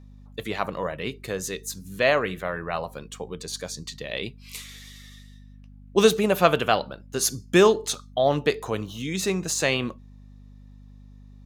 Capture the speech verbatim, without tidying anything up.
if you haven't already, because it's very, very relevant to what we're discussing today. Well, there's been a further development that's built on Bitcoin using the same